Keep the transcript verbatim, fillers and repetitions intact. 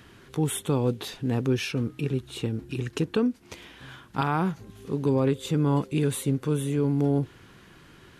Pustod Nebojšom Ilićem Ilketom, a govorit ćemo i o simpozijumu